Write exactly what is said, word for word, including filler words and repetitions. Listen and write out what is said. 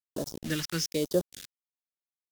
de las cosas que he hecho.